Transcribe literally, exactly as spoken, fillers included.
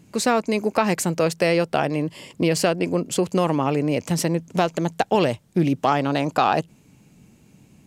kun sä oot niin kuin kahdeksantoista ja jotain, niin, niin jos sä oot niin kuin suht normaali, niin ethän se nyt välttämättä ole ylipainoinenkaan.